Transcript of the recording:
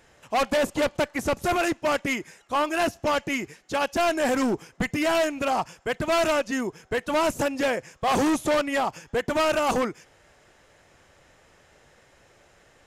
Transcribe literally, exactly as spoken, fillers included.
और देश की अब तक की सबसे बड़ी पार्टी कांग्रेस पार्टी, चाचा नेहरू, बिटिया इंदिरा, बेटवा राजीव, बेटवा संजय, बहू सोनिया, बेटवा राहुल,